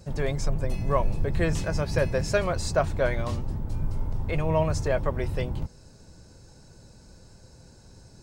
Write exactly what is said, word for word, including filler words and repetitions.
doing something wrong, because as I've said, there's so much stuff going on. In all honesty, I probably think